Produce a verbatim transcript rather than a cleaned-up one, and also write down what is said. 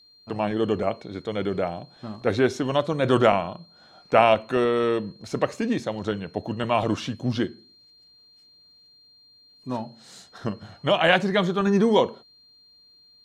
to má někdo dodat, že to nedodá. No. Takže jestli ona to nedodá, tak se pak stydí samozřejmě, pokud nemá hruší kůži. No. No a já ti říkám, že to není důvod.